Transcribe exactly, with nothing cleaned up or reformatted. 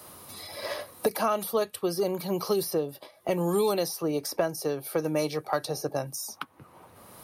The conflict was inconclusive and ruinously expensive for the major participants.